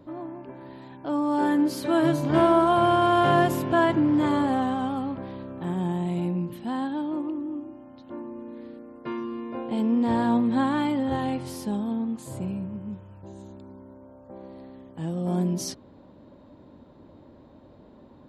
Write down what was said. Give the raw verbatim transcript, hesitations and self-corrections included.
Once was lost, but now I'm found, and now my life song sings. I once